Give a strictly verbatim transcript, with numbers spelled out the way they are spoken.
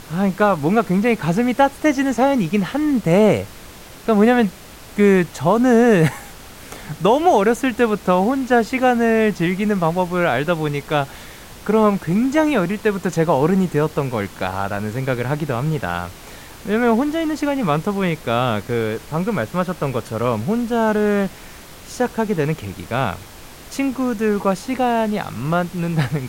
아, 그러니까 뭔가 굉장히 가슴이 따뜻해지는 사연이긴 한데, 그러니까 뭐냐면 그 저는 너무 어렸을 때부터 혼자 시간을 즐기는 방법을 알다 보니까 그럼 굉장히 어릴 때부터 제가 어른이 되었던 걸까라는 생각을 하기도 합니다. 왜냐면 혼자 있는 시간이 많다 보니까 그 방금 말씀하셨던 것처럼 혼자를 시작하게 되는 계기가 친구들과 시간이 안 맞는다는